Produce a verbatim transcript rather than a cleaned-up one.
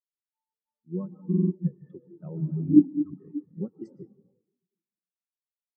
What that took our life today? What is it?